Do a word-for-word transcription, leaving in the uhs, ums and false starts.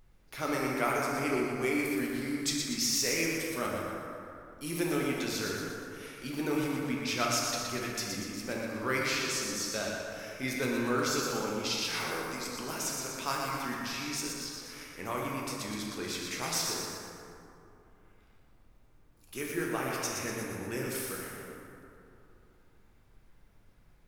coming, and God has made a way for you to be saved from it, even though you deserve it, even though he would be just to give it to you. He's been gracious instead. He's been merciful, and he's showered these blessings upon you through Jesus. And all you need to do is place your trust in him. Give your life to him and live for him.